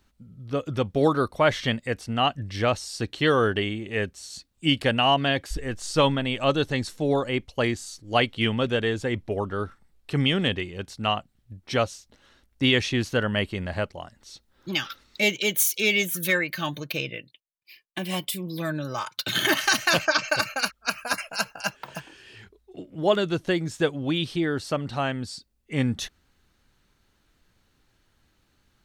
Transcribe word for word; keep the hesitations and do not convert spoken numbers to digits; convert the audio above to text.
the the border question, it's not just security, it's economics, it's so many other things for a place like Yuma that is a border community. It's not just the issues that are making the headlines. No, it, it's it is very complicated. I've had to learn a lot. One of the things that we hear sometimes in t-